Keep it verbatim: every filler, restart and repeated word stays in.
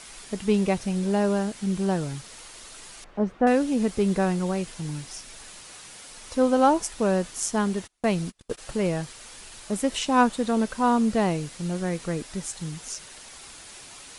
had been getting lower and lower, as though he had been going away from us, till the last words sounded faint but clear, as if shouted on a calm day from a very great distance.